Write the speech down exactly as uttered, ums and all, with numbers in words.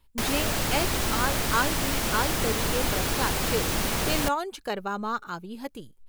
જે એચઆરઆઈવીઆઈ તરીકે પ્રખ્યાત છે તે લોન્ચ કરવામાં આવી હતી.